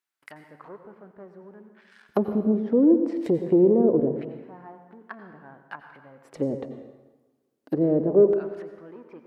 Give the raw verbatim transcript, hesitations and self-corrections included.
ganze Gruppe von Personen, auf die die Schuld für Fehler oder Fehlverhalten anderer abgewälzt wird. Der Druck auf die Politik